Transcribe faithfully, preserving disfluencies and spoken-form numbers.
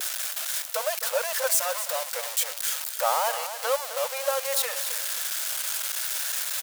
તમે ખરેખર સારું કામ કર્યું છે. કાર એકદમ નવી લાગે છે.